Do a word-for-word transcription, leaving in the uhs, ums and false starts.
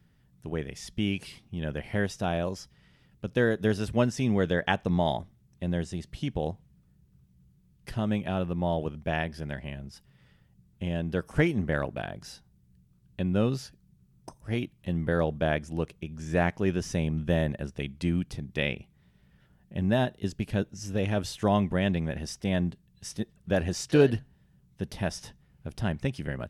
the way they speak, you know, their hairstyles. But there, there's this one scene where they're at the mall, and there's these people coming out of the mall with bags in their hands, and they're crate and barrel bags. And those crate and barrel bags look exactly the same then as they do today. And that is because they have strong branding that has stand st- that has stood the test of time. Thank you very much.